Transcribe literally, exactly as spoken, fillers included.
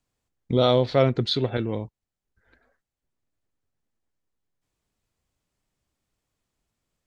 لا هو فعلا تمثيله حلو اه.